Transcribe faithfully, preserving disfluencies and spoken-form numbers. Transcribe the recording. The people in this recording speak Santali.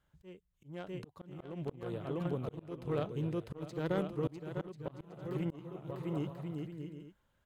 ᱤᱧᱟᱹᱜ ᱫᱚᱠᱟᱱ ᱟᱞᱚᱢ ᱵᱚᱱᱫᱚᱭᱟ ᱟᱞᱚᱢ ᱵᱚᱱᱫᱚ ᱤᱧ ᱫᱚ ᱛᱷᱚᱲᱟ ᱤᱧ ᱫᱚ ᱛᱷᱚᱲᱟ ᱨᱳᱡᱽᱜᱟᱨᱟᱱ ᱨᱳᱡᱽᱜᱟᱨ ᱟᱹᱠᱷᱨᱤᱧ ᱟᱹᱠᱷᱨᱤᱧ